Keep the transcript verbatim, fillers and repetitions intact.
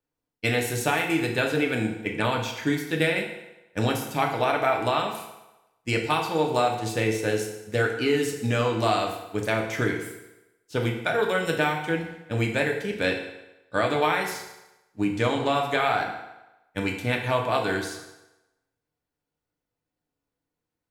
In a society that doesn't even acknowledge truth today and wants to talk a lot about love, the apostle of love today says there is no love without truth. So we better learn the doctrine and we better keep it, or otherwise we don't love God and we can't help others